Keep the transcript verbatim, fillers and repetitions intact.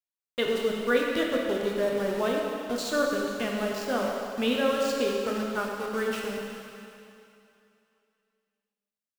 It was with great difficulty that my wife, a servant, and myself made our escape from the conflagration.